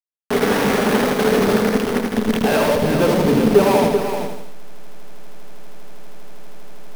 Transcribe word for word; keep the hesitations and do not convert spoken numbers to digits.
Alors, nous avons des différents